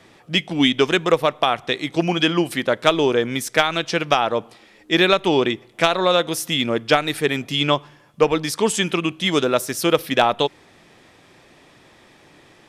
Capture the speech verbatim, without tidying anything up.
di cui dovrebbero far parte i comuni dell'Ufita, Calore, Miscano e Cervaro. I relatori, Carola D'Agostino e Gianni Ferentino, dopo il discorso introduttivo dell'assessore affidato,